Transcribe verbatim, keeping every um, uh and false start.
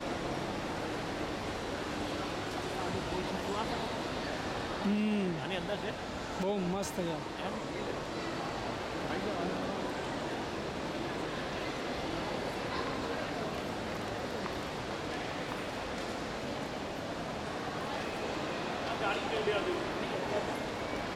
હમ આની અંદર છે બહુ મસ્ત છે ગાડી